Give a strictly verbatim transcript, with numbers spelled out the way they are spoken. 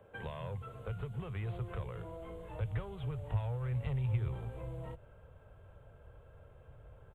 Plow that's oblivious of color, that goes with power in any hue.